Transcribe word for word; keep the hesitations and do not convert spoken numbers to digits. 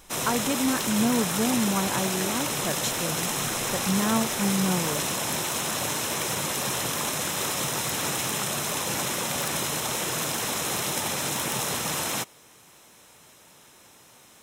I did not know then why I liked such things, but now I know it.